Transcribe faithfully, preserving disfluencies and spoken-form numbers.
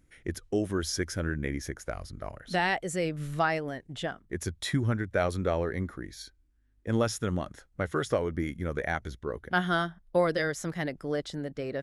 It's over six hundred eighty-six thousand dollars. That is a violent jump. It's a two hundred thousand dollar increase in less than a month. My first thought would be, you know, the app is broken. Uh-huh. Or there's some kind of glitch in the data